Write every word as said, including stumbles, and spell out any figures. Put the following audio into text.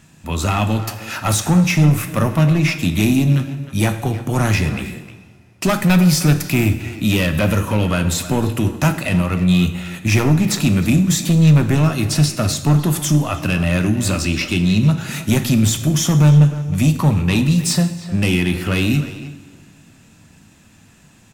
po závod a skončil v propadlišti dějin jako poražený. Tlak na výsledky je ve vrcholovém sportu tak enormní, že logickým vyústěním byla i cesta sportovců a trenérů za zjištěním, jakým způsobem výkon nejvíce, nejrychleji